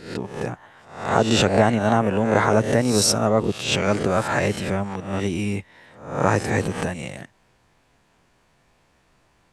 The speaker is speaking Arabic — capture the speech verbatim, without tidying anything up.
وبتاع، حد شجعني ان انا اعمل لهم رحلات تاني، بس انا بقى كنت شغلت بقى في حياتي فاهم، ودماغي ايه راحت في حتة تانية يعني.